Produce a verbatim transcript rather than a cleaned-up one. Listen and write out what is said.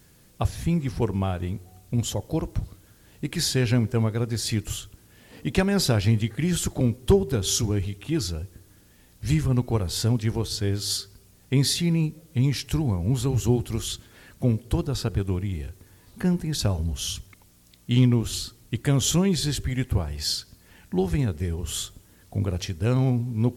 a fim de formarem um só corpo, e que sejam então agradecidos, e que a mensagem de Cristo, com toda a sua riqueza, viva no coração de vocês. Ensinem e instruam uns aos outros com toda a sabedoria. Cantem salmos, hinos e canções espirituais. Louvem a Deus com gratidão no